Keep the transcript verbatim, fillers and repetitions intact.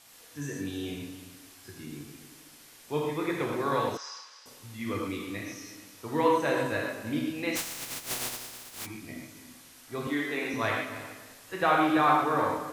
What does it mean to be? Well, if you look at the world's view of meekness, the world says that meekness is weakness. You'll hear things like, it's a dog-eat-dog world.